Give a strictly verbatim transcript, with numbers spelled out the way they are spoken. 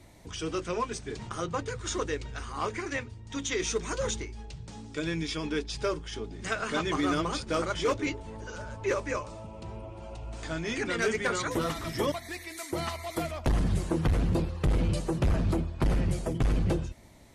کشاده توانستی؟ البته کشادم، حال کردم. تو چه شبه داشتی؟ کنی نشان ده چطور کشادی؟ کنی بینم چطور کشادی؟ بیا بیا کنی نمیبینم کجا؟